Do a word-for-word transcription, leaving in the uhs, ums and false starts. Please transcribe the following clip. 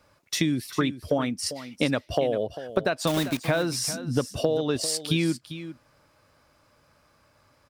two, three, two, points, three points in a poll, in a poll. But that's only, but that's because, only because the poll the is poll skewed, skewed